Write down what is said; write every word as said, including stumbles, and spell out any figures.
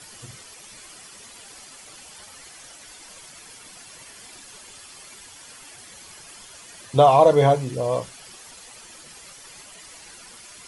لا، عربي هادي اه.